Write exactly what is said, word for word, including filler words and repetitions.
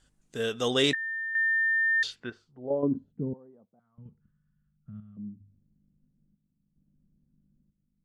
the the late this long story about um,